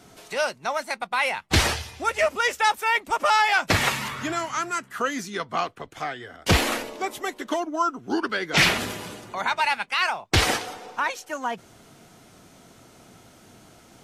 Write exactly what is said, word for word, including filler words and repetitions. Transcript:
Dude, no one said papaya. Would you please stop saying papaya? You know, I'm not crazy about papaya. Let's make the code word rutabaga. Or how about avocado? I still like